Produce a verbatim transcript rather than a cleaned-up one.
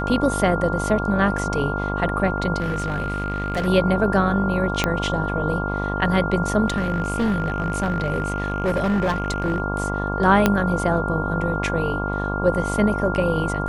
People said that a certain laxity had crept into his life, that he had never gone near a church laterally, and had been sometimes seen on Sundays with unblacked boots, lying on his elbow under a tree, with a cynical gaze at